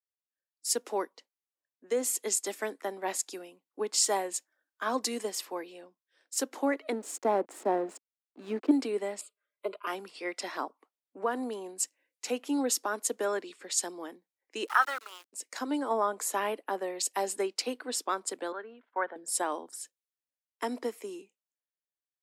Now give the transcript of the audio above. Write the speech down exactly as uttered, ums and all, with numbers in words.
Support. This is different than rescuing, which says, I'll do this for you. Support instead says, you can do this, and I'm here to help. One means taking responsibility for someone. The other means coming alongside others as they take responsibility for themselves. Empathy.